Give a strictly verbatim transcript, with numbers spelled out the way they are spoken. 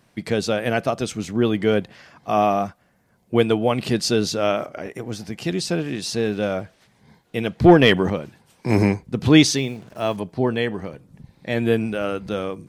because, uh, and I thought this was really good. Uh, when the one kid says, uh, it was it the kid who said it? He said, uh, in a poor neighborhood, mm-hmm. the policing of a poor neighborhood. And then uh, the